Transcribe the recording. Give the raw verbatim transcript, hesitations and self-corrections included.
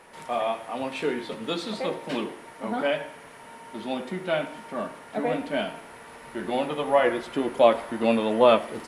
Uh, I want to show you something. This is okay. the flue, okay? Uh-huh. There's only two times to turn, two okay. and ten. If you're going to the right, it's two o'clock. If you're going to the left, it's